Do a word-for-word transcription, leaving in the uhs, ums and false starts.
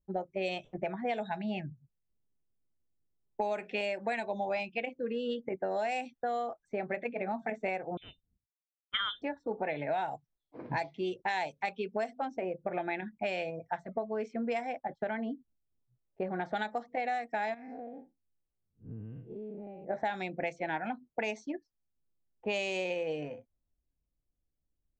cuando te- en temas de alojamiento. Porque, bueno, como ven que eres turista y todo esto, siempre te quieren ofrecer un precio súper elevado. Aquí hay, aquí puedes conseguir, por lo menos eh, hace poco hice un viaje a Choroní, que es una zona costera de acá, y, o sea, me impresionaron los precios que